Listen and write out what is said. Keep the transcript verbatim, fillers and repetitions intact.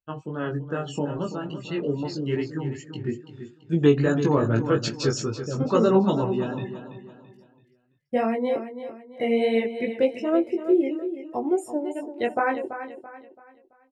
sona erdikten sonra sanki bir şey olması gerekiyormuş gibi bir beklenti var bende açıkçası. Ya bu kadar olmamalı yani. Yani, eee, bir beklenti değil ama sanırım ya ben